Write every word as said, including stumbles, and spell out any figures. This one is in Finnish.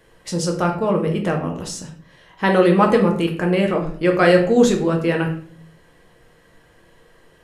tuhatyhdeksänsataakolme Itävallassa. Hän oli matematiikka-nero, joka jo kuusivuotiaana